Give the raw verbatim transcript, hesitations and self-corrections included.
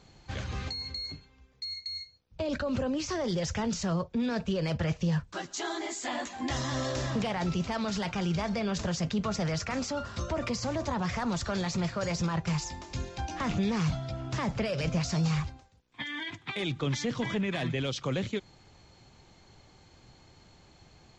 El compromiso del descanso no tiene precio. Colchones Aznar. Garantizamos la calidad de nuestros equipos de descanso porque solo trabajamos con las mejores marcas. Aznar, atrévete a soñar. El Consejo General de los Colegios